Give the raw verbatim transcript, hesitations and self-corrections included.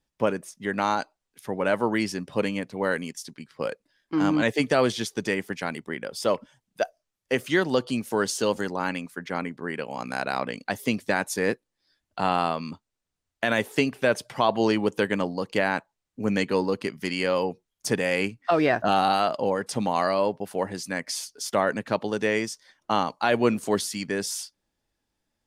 but it's you're not for whatever reason putting it to where it needs to be put. Mm-hmm. Um, and I think that was just the day for Johnny Brito. So th- if you're looking for a silver lining for Johnny Brito on that outing, I think that's it. Um, and I think that's probably what they're going to look at when they go look at video today. Oh yeah. Uh, or tomorrow before his next start in a couple of days. Um, I wouldn't foresee this